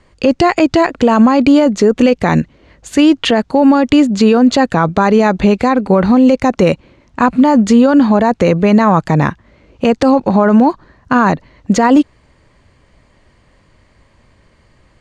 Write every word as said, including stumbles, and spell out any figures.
ᱮᱴᱟᱜ ᱮᱴᱟᱜ ᱠᱞᱟᱢᱟᱭᱰᱤᱭᱟ ᱡᱟᱹᱛ ᱞᱮᱠᱟᱱ, ᱥᱤ ᱴᱨᱟᱠᱳᱢᱟᱴᱤᱥ ᱡᱤᱭᱚᱱᱪᱟᱠᱟ ᱵᱟᱨᱭᱟ ᱵᱷᱮᱜᱟᱨ ᱜᱚᱲᱦᱚᱱ ᱞᱮᱠᱟᱛᱮ ᱟᱯᱱᱟᱨ ᱡᱤᱭᱚᱱ ᱦᱚᱨᱟᱛᱮ ᱵᱮᱱᱟᱣ ᱟᱠᱟᱱᱟ: ᱮᱛᱚᱦᱚᱵ ᱦᱚᱲᱢᱚ ᱟᱨ ᱡᱟᱞᱤ